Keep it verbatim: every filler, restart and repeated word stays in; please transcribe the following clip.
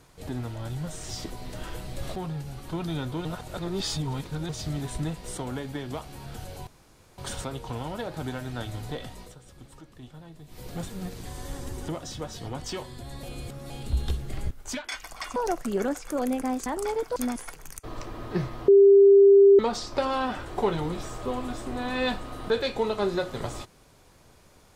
ってるのもありますし、これもどれがどれがあったのに使用はいかが楽しみですね。それではさすがにこのままでは食べられないので早速作っていかないといけませんね。ではしばしお待ちを。違う登録よろしくお願い。チャンネルとします。うん、ました。これ美味しそうですね。だいたいこんな感じになってます。